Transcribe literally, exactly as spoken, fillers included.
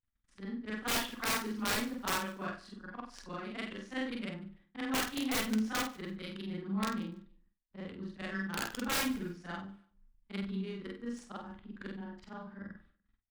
There flashed across his mind the thought of what Serpuhovskoy had just said to him, and what he had himself been thinking in the morning, that it was better not to bind himself, and he knew that this thought he could not tell her.